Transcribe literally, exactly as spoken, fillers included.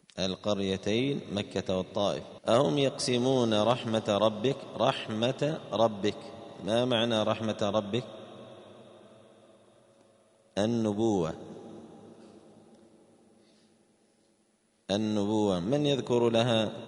القريتين مكة والطائف. أهم يقسمون رحمة ربك رحمة ربك. ما معنى رحمة ربك؟ النبوة. النبوة من يذكر لها